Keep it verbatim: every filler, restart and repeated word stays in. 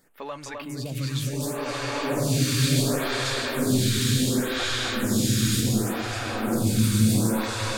Falamos, Falamos aqui já várias vezes.